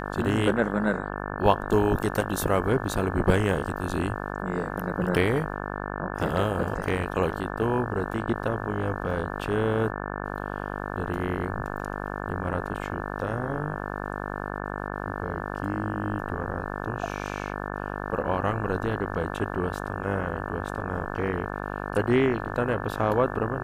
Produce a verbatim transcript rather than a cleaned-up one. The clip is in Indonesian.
Jadi benar-benar waktu kita di Surabaya bisa lebih banyak gitu sih. Iya, benar-benar. Oke. Oke. Uh, Oke, okay. Kalau gitu berarti kita punya budget dari lima ratus juta dibagi dua ratus per orang berarti ada budget dua setengah, dua setengah. Oke. Okay. Tadi kita naik pesawat berapa?